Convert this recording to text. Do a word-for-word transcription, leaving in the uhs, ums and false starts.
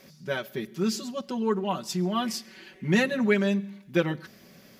that faith. This is what the Lord wants. He wants men and women that are